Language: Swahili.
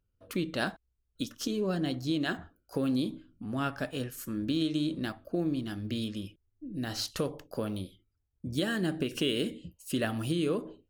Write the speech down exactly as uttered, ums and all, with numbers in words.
Twitter ikiwa na jina Kony mwaka elfu mbili na kumi na mbili na Stop Kony. Jana pekee filamu hiyo